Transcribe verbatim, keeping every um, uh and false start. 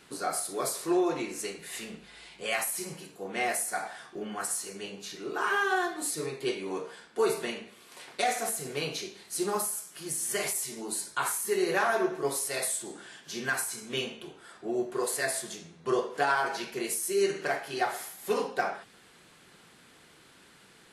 as suas flores, enfim. É assim que começa uma semente lá no seu interior. Pois bem, essa semente, se nós quiséssemos acelerar o processo de nascimento, o processo de brotar, de crescer, para que a fruta